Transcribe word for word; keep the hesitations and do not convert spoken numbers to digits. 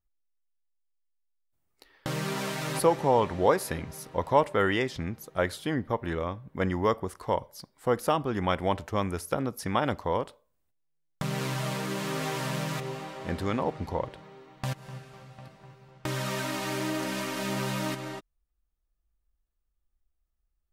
So-called voicings or chord variations are extremely popular when you work with chords. For example, you might want to turn the standard C minor chord into an open chord.